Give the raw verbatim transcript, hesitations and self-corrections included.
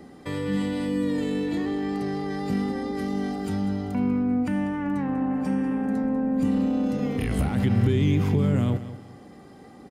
If I could be where I